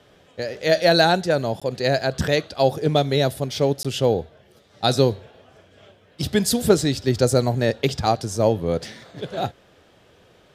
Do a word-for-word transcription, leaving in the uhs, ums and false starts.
Er, er, er lernt ja noch und er, er trägt auch immer mehr von Show zu Show. Also, ich bin zuversichtlich, dass er noch eine echt harte Sau wird. Ja.